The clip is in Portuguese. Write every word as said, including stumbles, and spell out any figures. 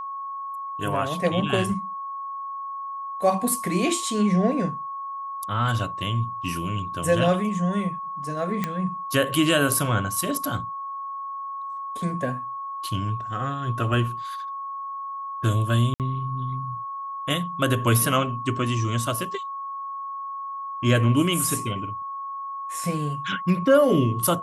Eu Não, acho tem que alguma é. coisa. Corpus Christi em junho. Ah, já tem? Junho, então já. dezenove em junho. dezenove em junho. Dia- Que dia da semana? Sexta? Quinta. Quinta. Ah, então vai. Então vai. É, mas depois, senão, depois de junho é só setembro. E é num domingo, S- setembro. Sim. Então, só